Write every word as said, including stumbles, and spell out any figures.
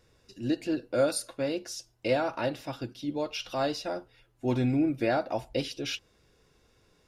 Little Earthquakes eher einfache Keyboard-Streicher wurde nun Wert auf echte St